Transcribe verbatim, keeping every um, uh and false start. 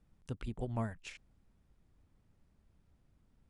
The People March.